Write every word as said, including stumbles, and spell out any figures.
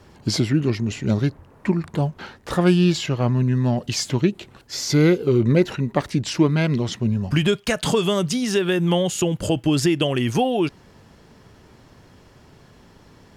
Et c'est celui dont je me souviendrai tout le temps. Travailler sur un monument historique, c'est euh, mettre une partie de soi-même dans ce monument. Plus de quatre-vingt-dix événements sont proposés dans les Vosges.